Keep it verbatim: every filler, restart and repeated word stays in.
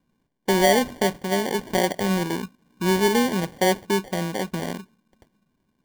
The Rose Festival is held annually, usually in the first weekend of May.